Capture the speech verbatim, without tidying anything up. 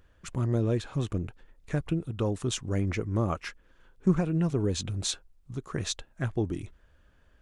by my late husband, Captain Adolphus Ranger March, who had another residence, the Crest, Appleby.